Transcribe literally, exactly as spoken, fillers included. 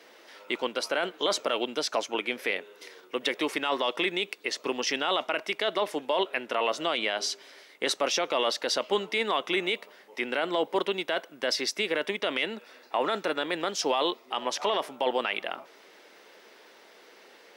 i contestaran les preguntes que els vulguin fer. L'objectiu final del clínic és promocionar la pràctica del futbol entre les noies. És per això que les que s'apuntin al clínic tindran l'oportunitat d'assistir gratuïtament a un entrenament mensual amb l'Escola de Futbol Bonaire.